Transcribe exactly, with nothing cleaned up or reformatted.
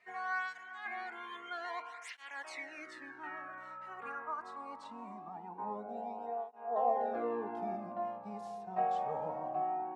사라지지마 흐려지지마 영원히 영원히 여기 있어줘.